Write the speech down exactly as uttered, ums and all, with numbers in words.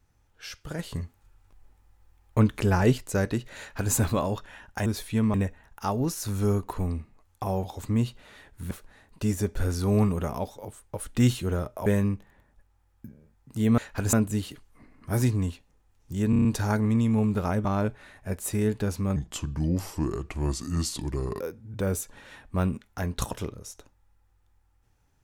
sprechen. Und gleichzeitig hat es aber auch ein bis viermal eine Auswirkung auch auf mich, auf diese Person oder auch auf, auf dich oder auch wenn jemand hat es an sich, weiß ich nicht, jeden Tag Minimum dreimal erzählt, dass man zu doof für etwas ist oder dass man ein Trottel ist.